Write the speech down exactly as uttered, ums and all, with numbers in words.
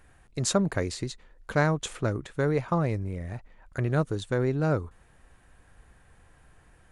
In some cases, clouds float very high in the air, and in others very low.